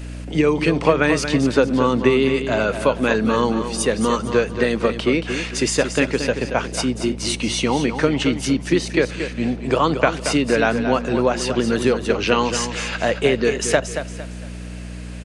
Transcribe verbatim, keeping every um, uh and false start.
Il n'y a aucune province qui nous a demandé euh, formellement ou officiellement d'invoquer. C'est certain que ça fait partie des discussions, mais comme j'ai dit, puisque une grande partie de la loi sur les mesures d'urgence euh, est de